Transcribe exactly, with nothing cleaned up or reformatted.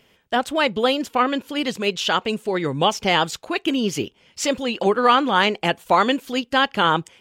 That's why Blaine's Farm and Fleet has made shopping for your must-haves quick and easy. Simply order online at farm and fleet dot com